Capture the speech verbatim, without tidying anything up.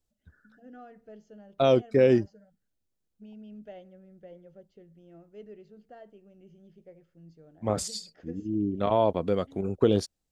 Non ho il personal Ah, trainer, ok. ma sono- mi, mi impegno, mi impegno, faccio il mio. Vedo i risultati, quindi significa che funziona. Ma Così, sì, così. no, vabbè, ma comunque le-